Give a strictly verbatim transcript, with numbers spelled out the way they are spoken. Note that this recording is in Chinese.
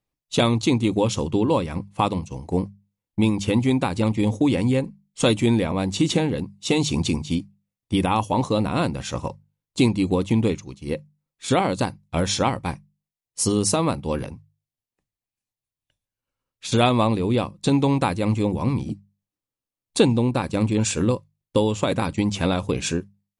向晋帝国首都洛阳发动总攻，命前军大将军呼延焉率军两万七千人先行进击。抵达黄河南岸的时候，晋帝国军队主捷，十二战而十二败，死三万多人。石安王刘耀、征东大将军王弥、镇东大将军石勒都率大军前来会师，